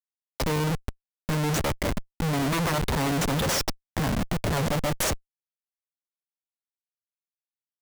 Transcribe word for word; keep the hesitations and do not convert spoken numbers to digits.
to the music. You know, a number of times I'm just um, because of this.